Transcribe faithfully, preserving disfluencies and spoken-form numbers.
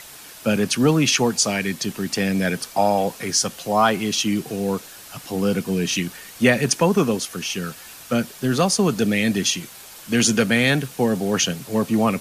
But it's really short-sighted to pretend that it's all a supply issue or a political issue. Yeah, it's both of those for sure. But there's also a demand issue. There's a demand for abortion, or if you want to